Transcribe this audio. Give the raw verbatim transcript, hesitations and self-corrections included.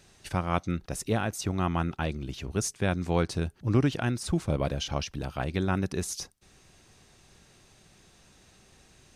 verraten, dass er als junger Mann eigentlich Jurist werden wollte und nur durch einen Zufall bei der Schauspielerei gelandet ist.